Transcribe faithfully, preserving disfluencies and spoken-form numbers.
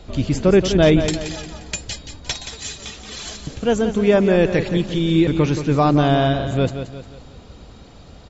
historycznej. Prezentujemy techniki wykorzystywane w